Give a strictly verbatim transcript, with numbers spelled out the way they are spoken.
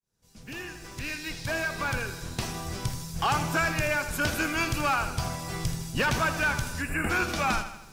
Biz birlikte yaparız. Antalya'ya sözümüz var. Yapacak gücümüz var.